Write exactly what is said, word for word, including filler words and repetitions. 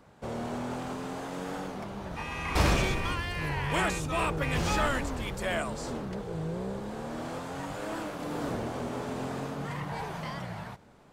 We're swapping insurance details.